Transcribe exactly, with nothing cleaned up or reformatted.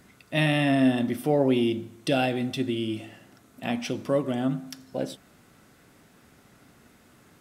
And before we dive into the actual program, let's